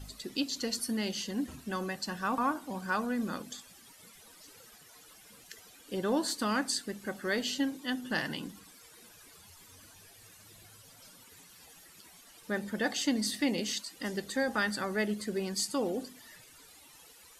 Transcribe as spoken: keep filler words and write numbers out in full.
to each destination, no matter how far or how remote. It all starts with preparation and planning. When production is finished and the turbines are ready to be installed,